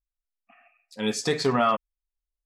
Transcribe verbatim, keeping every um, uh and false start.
and it sticks around